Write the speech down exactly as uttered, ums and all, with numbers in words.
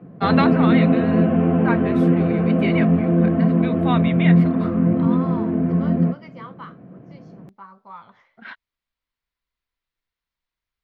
然后当时好像也跟大学室友有一点点不愉快，但是没有放到明面上。哦，怎么怎么个讲法？我最喜欢八卦了。